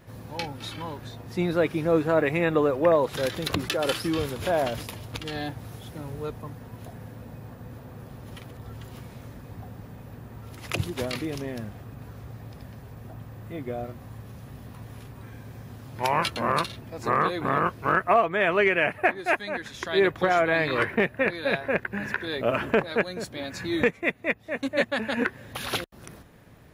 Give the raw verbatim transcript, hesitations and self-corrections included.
Oh, smokes. Seems like he knows how to handle it well, so I think he's got a few in the past. Yeah, just gonna whip him. You got him, be a man. You got him. That's a big one. Oh man, look at that. Look at his fingers just trying to push proud angler. Look at that. That's big. Uh, that wingspan's huge.